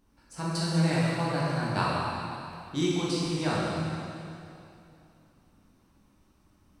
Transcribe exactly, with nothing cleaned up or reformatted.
삼천 년에 한 번 나타난다. 이 꽃이 피면